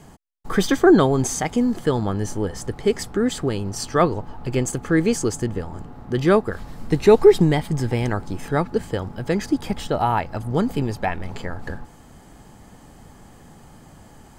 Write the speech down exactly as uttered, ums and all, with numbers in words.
Christopher Nolan's second film on this list depicts Bruce Wayne's struggle against the previous listed villain, the Joker. The Joker's methods of anarchy throughout the film eventually catch the eye of one famous Batman character.